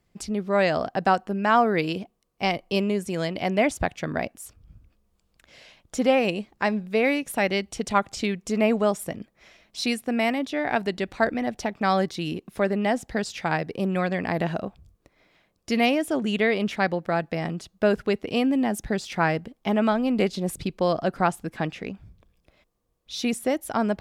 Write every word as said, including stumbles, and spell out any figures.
Anthony Royal about the Maori in New Zealand and their spectrum rights. Today, I'm very excited to talk to Danae Wilson. She's the manager of the Department of Technology for the Nez Perce tribe in northern Idaho. Danae is a leader in tribal broadband, both within the Nez Perce tribe and among Indigenous people across the country. She sits on the